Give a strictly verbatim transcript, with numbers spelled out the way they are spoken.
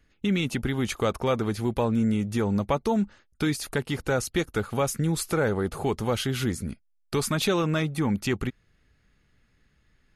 Имейте привычку откладывать выполнение дел на потом, то есть в каких-то аспектах вас не устраивает ход вашей жизни, то сначала найдем те причины,